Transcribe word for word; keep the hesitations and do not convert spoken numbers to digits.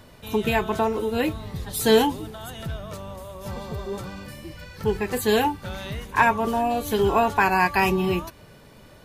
không kia bắt đầu với sướng không cái cái sướng à bọn nó sướng ở para cài người